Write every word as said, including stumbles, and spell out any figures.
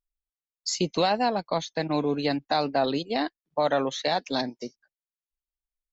Situada a la costa nord-oriental de l'illa, vora l'oceà Atlàntic.